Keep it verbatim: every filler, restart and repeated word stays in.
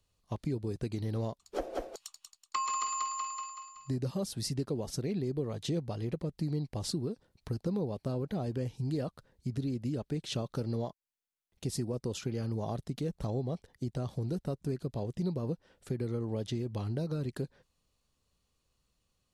අපි ඔබ වෙත ගෙනෙනවා. දෙදහස් විසි දෙක වසරේ ලේබර් රජය බලයට පත්වීමෙන් පසුව ප්‍රථම වතාවට අයවැය හිඟයක් ඉදිරියේදී අපේක්ෂා කරනවා. කෙසිවත් ඔස්ට්‍රේලියානු ආර්ථිකය තවමත් ඉතා හොඳ තත්ත්වයක පවතින බව ෆෙඩරල් රජයේ භාණ්ඩාගාරික